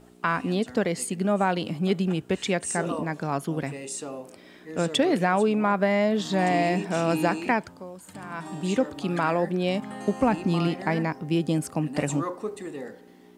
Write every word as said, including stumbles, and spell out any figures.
a niektoré signovali hnedými pečiatkami na glazúre. Čo je zaujímavé, že zakrátko sa výrobky malovne uplatnili aj na viedenskom trhu.